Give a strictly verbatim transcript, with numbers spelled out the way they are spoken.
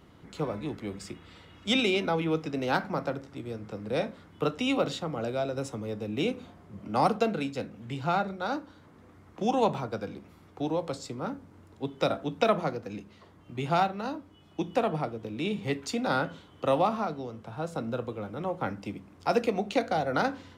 ಮುಖ್ಯವಾಗಿ ಉಪಯೋಗಿಸಿ. ಇಲ್ಲಿ ನಾವು ಇವತ್ತು ಇದನ್ನು ಯಾಕೆ ಮಾತಾಡ್ತಿದ್ದೀವಿ ಅಂತಂದರೆ, ಪ್ರತಿ ವರ್ಷ ಮಳೆಗಾಲದ ಸಮಯದಲ್ಲಿ ನಾರ್ದರ್ನ್ ರೀಜನ್, ಬಿಹಾರ್ನ ಪೂರ್ವ ಭಾಗದಲ್ಲಿ, ಪೂರ್ವ ಪಶ್ಚಿಮ ಉತ್ತರ ಉತ್ತರ ಭಾಗದಲ್ಲಿ, ಬಿಹಾರ್ನ ಉತ್ತರ ಭಾಗದಲ್ಲಿ ಹೆಚ್ಚಿನ ಪ್ರವಾಹ ಆಗುವಂತಹ ಸಂದರ್ಭಗಳನ್ನು ನಾವು ಕಾಣ್ತೀವಿ. ಅದಕ್ಕೆ ಮುಖ್ಯ ಕಾರಣ